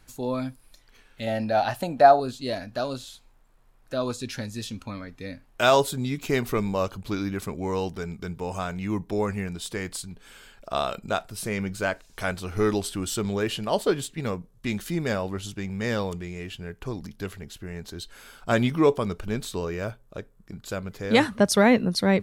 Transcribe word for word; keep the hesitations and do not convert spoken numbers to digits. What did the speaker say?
before, and uh, I think that was yeah that was that was the transition point right there. Allison, you came from a completely different world than than Bohan. You were born here in the States, and uh, not the same exact kinds of hurdles to assimilation. Also, just you know, being female versus being male and being Asian are totally different experiences. Uh, and you grew up on the peninsula, yeah, like in San Mateo. Yeah, that's right. That's right.